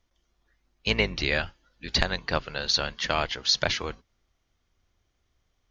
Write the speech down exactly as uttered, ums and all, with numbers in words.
In India, lieutenant governors are in charge of special administrative functions.